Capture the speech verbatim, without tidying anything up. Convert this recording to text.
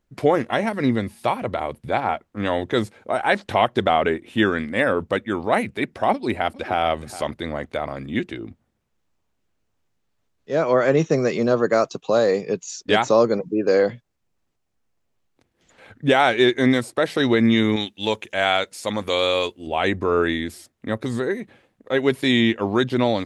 point. I haven't even thought about that, you know, because I've talked about it here and there, but you're right. They probably have to have something like that on YouTube. Yeah, or anything that you never got to play. It's yeah. it's all going to be there. Yeah, it, and especially when you look at some of the libraries, you know, because like with the original and